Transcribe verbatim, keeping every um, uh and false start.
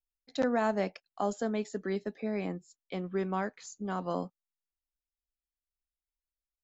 Victor Ravik also makes a brief appearance in Remarque's novel.